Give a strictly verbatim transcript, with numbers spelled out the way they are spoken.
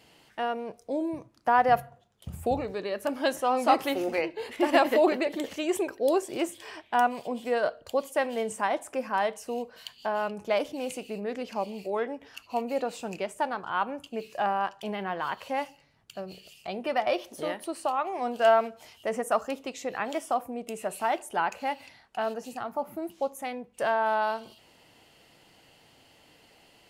Ähm, um da der Vogel, würde ich jetzt einmal sagen, Sag wirklich, Vogel. da der Vogel wirklich riesengroß ist ähm, und wir trotzdem den Salzgehalt so ähm, gleichmäßig wie möglich haben wollen, haben wir das schon gestern am Abend mit, äh, in einer Lake ähm, eingeweicht sozusagen. Yeah. Und ähm, das ist jetzt auch richtig schön angesoffen mit dieser Salzlake. Ähm, das ist einfach fünf Prozent äh,